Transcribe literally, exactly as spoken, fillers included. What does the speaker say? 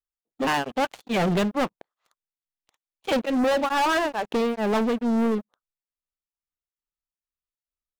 ได้ก็เถียงกันแบบเถียงกันโมบ้ามากอะแกเราไปดู